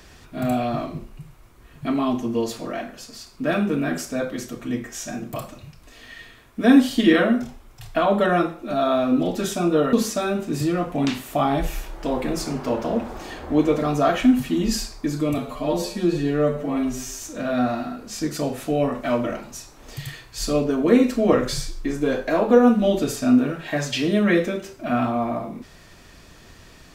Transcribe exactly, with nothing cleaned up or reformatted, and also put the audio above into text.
uh, amount of those four addresses. Then the next step is to click send button. Then here Algorand uh, multi-sender sent zero point five tokens in total. With the transaction fees is gonna cost you zero point six zero four Algorands. So the way it works is the Algorand multi-sender has generated uh,